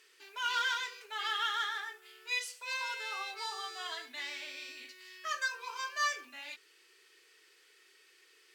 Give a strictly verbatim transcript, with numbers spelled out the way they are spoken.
Man, man is for the woman made, and the woman made.